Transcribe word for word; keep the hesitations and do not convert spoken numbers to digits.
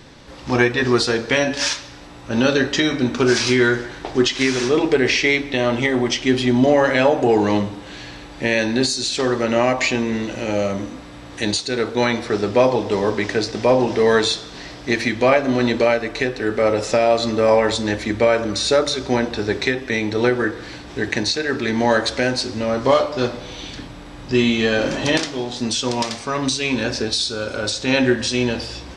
What I did was I bent another tube and put it here, which gave it a little bit of shape down here, which gives you more elbow room. And this is sort of an option um, instead of going for the bubble door, because the bubble doors, if you buy them when you buy the kit, they're about a thousand dollars, and if you buy them subsequent to the kit being delivered, they're considerably more expensive. Now I bought the the uh, handles and so on from Zenith. It's uh, a standard Zenith